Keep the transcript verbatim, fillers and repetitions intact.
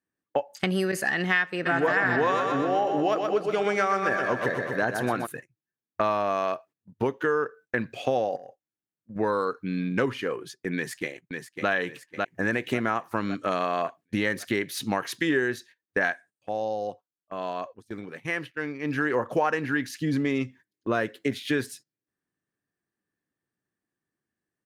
And he was unhappy about what, that. What, what, what, what's going on there? Okay, that's one thing. Uh, Booker and Paul were no-shows in this game. In this game, like, this game. like, and then it came out from uh, the Enscape's Mark Spears that Paul uh, was dealing with a hamstring injury or a quad injury, excuse me. Like, it's just